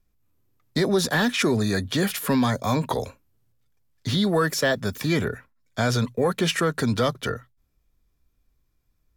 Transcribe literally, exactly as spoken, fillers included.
It was actually a gift from my uncle. He works at the theater as an orchestra conductor.